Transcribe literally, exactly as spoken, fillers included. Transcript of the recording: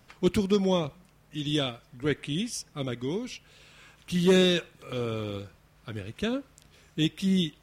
Autour de moi, il y a Greg Keith, à ma gauche, qui est euh, américain et qui